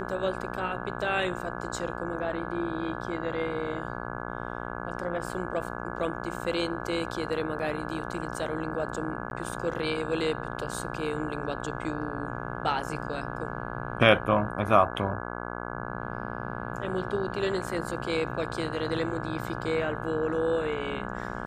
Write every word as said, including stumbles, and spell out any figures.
A volte capita, infatti cerco magari di chiedere attraverso un, prof, un prompt differente, chiedere magari di utilizzare un linguaggio più scorrevole piuttosto che un linguaggio più basico, ecco. Certo, esatto. È molto utile nel senso che puoi chiedere delle modifiche al volo e